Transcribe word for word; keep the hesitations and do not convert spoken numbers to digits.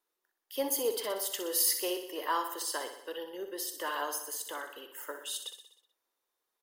Kinsey attempts to escape the Alpha Site, but Anubis dials the Stargate first.